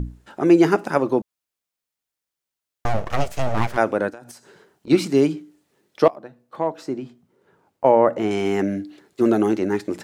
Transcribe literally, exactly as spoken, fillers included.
I mean, you have to have a good... Oh, anything I've had, whether that's U C D, Drogheda, Cork City, or um, the under nineteen national team.